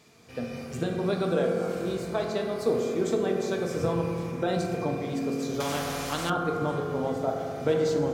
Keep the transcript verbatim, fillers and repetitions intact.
z dębowego drewna. I słuchajcie, no cóż, już od najbliższego sezonu będzie to kąpielisko strzyżone, a na tych nowych pomostach będzie się można